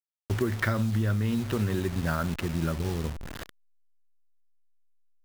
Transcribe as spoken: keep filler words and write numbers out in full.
proprio il cambiamento nelle dinamiche di lavoro.